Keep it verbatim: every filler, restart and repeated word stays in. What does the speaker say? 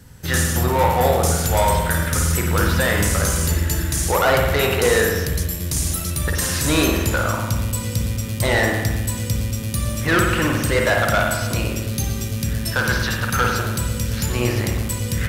Just blew a hole in this wall, is what people are saying, but what I think is, it's a sneeze though, and who can say that about a sneeze? Because it's just a person sneezing.